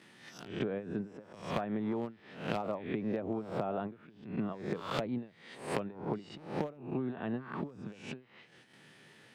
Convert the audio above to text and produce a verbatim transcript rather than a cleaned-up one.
Aktuell sind es zwei Millionen, gerade auch wegen der hohen Zahl an Geflüchteten aus der Ukraine. Von der Politik fordert Grün einen Kurswechsel